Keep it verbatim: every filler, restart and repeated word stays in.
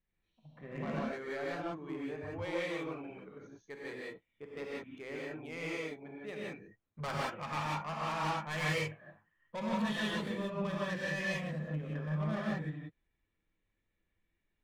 Okay. Para que veas la fluidez del juego, que te, que te queden bien, ¿me entiendes? Vale, ajá, ajá, ahí. ¿Cómo se llama el tipo de juego ese?